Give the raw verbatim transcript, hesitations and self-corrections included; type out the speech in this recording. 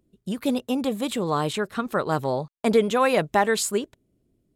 you can individualize your comfort level and enjoy a better sleep